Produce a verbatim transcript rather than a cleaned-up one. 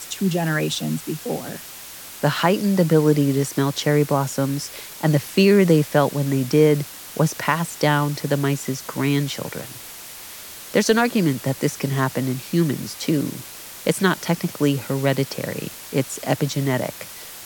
two generations before. The heightened ability to smell cherry blossoms and the fear they felt when they did was passed down to the mice's grandchildren. There's an argument that this can happen in humans, too. It's not technically hereditary, it's epigenetic,